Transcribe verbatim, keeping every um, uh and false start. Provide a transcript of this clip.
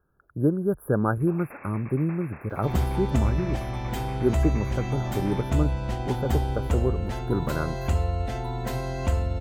ییٚمہِ یَتھ سماہی منٛز آمدنی منٛز گراوٹ سۭتۍ مایوس ییٚمہِ سۭتۍ مستقبل قریبس منٛز وسعتُک تصور مشکل بنان چھُ